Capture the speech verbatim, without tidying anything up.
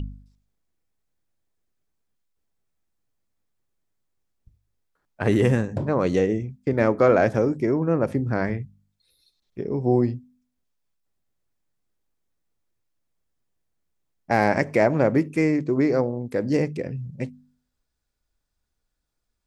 À vậy à, nếu mà vậy khi nào coi lại thử, kiểu nó là phim hài, kiểu vui. À ác cảm là biết, cái tôi biết ông cảm giác ác cảm. Ác,